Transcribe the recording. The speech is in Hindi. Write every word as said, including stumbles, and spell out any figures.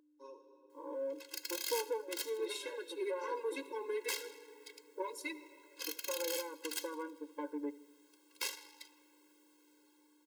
मुझे कॉमेडी कौन सी पुष्पा वगैरह, पुष्पा वन, पुष्पा टू देख